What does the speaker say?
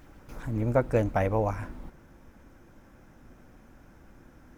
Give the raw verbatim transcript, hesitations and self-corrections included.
อันนี้มันก็เกินไปปะวะ